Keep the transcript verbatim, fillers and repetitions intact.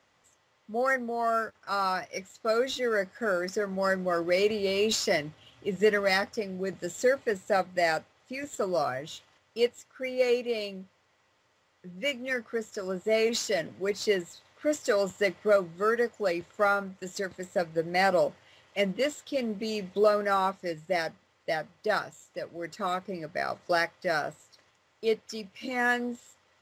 more and more uh, exposure occurs, or more and more radiation is interacting with the surface of that fuselage, it's creating Wigner crystallization, which is crystals that grow vertically from the surface of the metal. And this can be blown off as that, that dust that we're talking about, black dust. It depends